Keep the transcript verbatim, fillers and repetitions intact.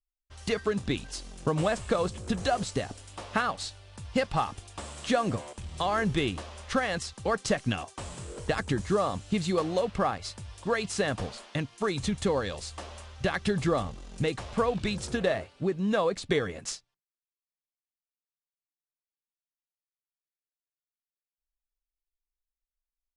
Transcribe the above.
Different beats, from West Coast to dubstep, house, hip-hop, jungle, R and B, trance, or techno. Doctor Drum gives you a low price, great samples, and free tutorials. Doctor Drum. Make pro beats today with no experience.